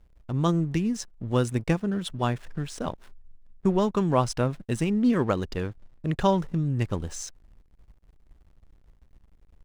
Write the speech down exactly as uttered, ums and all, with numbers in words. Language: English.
Among these was the governor's wife herself, who welcomed Rostov as a near relative and called him Nicholas.